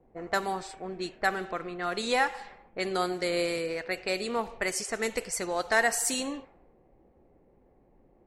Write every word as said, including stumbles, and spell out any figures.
presentamos un dictamen por minoría en donde requerimos precisamente que se votara sin